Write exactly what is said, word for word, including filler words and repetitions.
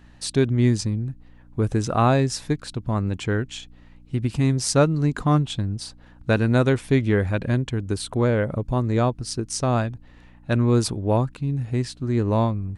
stood musing, with his eyes fixed upon the church, he became suddenly conscious that another figure had entered the square upon the opposite side, and was walking hastily along.